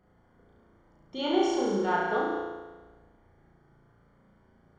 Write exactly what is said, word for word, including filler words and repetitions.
¿Tienes un gato?